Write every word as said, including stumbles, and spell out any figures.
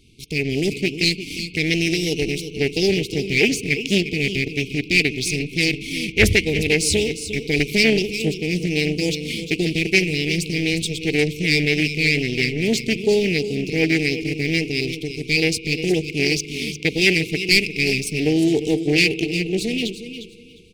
métrica que han venido de, de todo nuestro país aquí para participar y presenciar este congreso, actualizando sus conocimientos y compartiendo además también su experiencia médica en el diagnóstico, en el control y en el tratamiento de las principales patologías que pueden afectar a la salud ocular y incluso